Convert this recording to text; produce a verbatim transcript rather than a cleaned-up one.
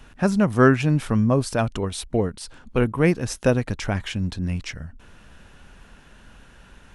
has an aversion from most outdoor sports, but a great aesthetic attraction to nature.